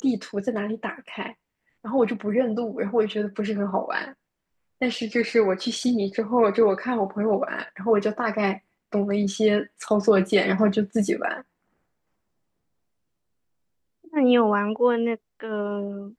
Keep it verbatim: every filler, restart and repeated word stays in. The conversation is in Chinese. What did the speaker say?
地图在哪里打开，然后我就不认路，然后我就觉得不是很好玩。但是就是我去悉尼之后，就我看我朋友玩，然后我就大概懂了一些操作键，然后就自己玩。那你有玩过那个